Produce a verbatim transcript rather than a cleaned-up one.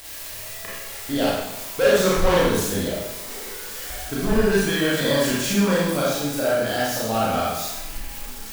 Yeah, that is the point of this video. The point of this video is to answer two main questions that I've been asked a lot about.